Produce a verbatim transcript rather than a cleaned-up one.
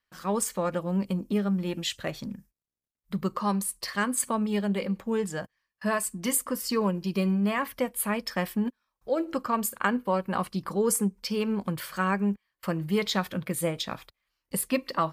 Herausforderungen in ihrem Leben sprechen. Du bekommst transformierende Impulse, hörst Diskussionen, die den Nerv der Zeit treffen und bekommst Antworten auf die großen Themen und Fragen von Wirtschaft und Gesellschaft. Es gibt auch